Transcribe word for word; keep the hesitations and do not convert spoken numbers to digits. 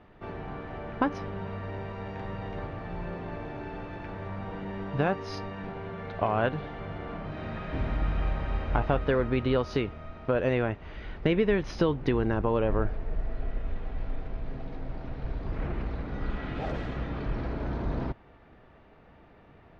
What? That's odd. I thought there would be D L C, but anyway, maybe they're still doing that, but whatever.